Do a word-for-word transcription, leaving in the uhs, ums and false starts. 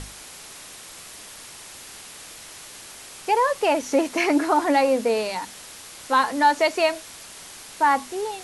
Creo que sí tengo la idea. Fa- no sé si es patín.